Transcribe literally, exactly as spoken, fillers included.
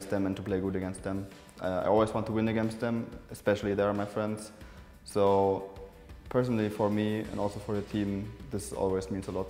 them and to play good against them. Uh, I always want to win against them, especially they are my friends. So personally for me and also for the team, this always means a lot.